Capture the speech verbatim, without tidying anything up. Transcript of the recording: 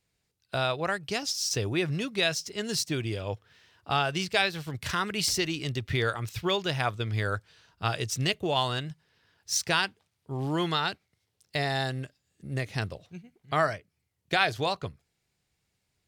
uh, what our guests say. We have new guests in the studio. Uh, these guys are from Comedy City in De Pere. I'm thrilled to have them here. Uh, it's Nick Wallen, Scott Rumat, and Nick Hendel. Mm-hmm. All right. Guys, welcome.